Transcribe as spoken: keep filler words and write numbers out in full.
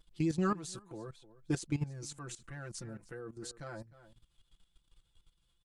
He is nervous, of course, this being his first appearance in an affair of this kind.